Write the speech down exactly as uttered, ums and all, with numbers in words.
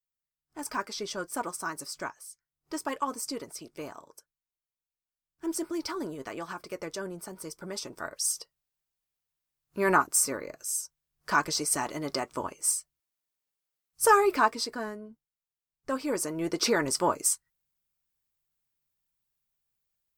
as Kakashi showed subtle signs of stress, despite all the students he'd failed. I'm simply telling you that you'll have to get their Jonin-sensei's permission first. You're not serious, Kakashi said in a dead voice. Sorry, Kakashi-kun. Though Hiruzen knew the cheer in his voice.